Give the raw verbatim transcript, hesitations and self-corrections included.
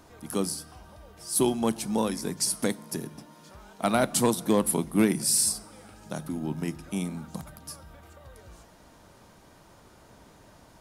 because so much more is expected. And I trust God for grace that we will make impact.